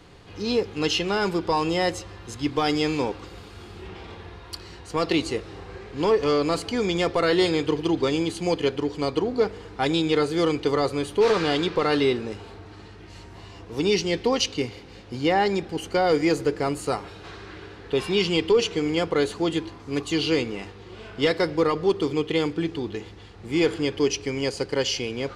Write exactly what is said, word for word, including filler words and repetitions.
И начинаем выполнять сгибание ног. Смотрите, носки у меня параллельны друг другу, они не смотрят друг на друга, они не развернуты в разные стороны, они параллельны. В нижней точке я не пускаю вес до конца. То есть в нижней точке у меня происходит натяжение. Я как бы работаю внутри амплитуды. В верхней точке у меня сокращение